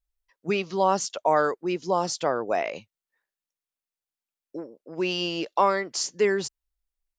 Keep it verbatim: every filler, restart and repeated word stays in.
we've lost our we've lost our way. W- We aren't there's